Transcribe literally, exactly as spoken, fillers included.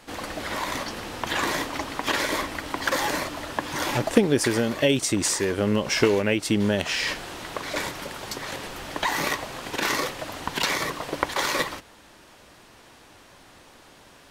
I think this is an eighty sieve, I'm not sure, an eighty mesh.